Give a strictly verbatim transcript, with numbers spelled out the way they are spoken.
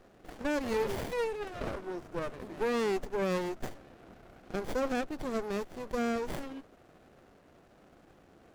No, you almost got it. Great, great. I'm so happy to have met you guys.